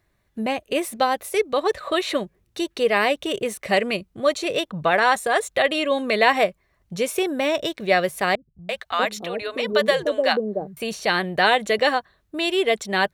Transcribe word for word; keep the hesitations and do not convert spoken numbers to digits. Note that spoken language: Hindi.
मैं इस बात से बहुत खुश हूँ कि किराये के इस घर में मुझे एक बड़ा सा स्टडी रूम मिला है, जिसे मैं एक व्यावसायिक आर्ट स्टूडियो में बदल दूंगा। ऐसी शानदार जगह मेरी रचनात्मकता